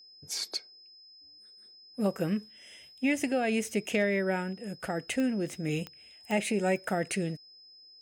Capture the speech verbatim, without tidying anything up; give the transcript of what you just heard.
Welcome. Years ago, I used to carry around a cartoon with me. I actually like cartoons.